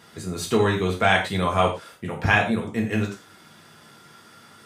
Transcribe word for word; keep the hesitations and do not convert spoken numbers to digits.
And the story goes back to, you know, how, you know, Pat, you know, in, in the